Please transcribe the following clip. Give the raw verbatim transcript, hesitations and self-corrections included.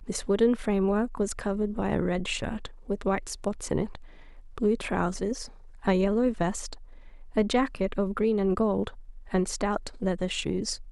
This wooden framework was covered by a red shirt with white spots in it, blue trousers, a yellow vest, a jacket of green and gold, and stout leather shoes.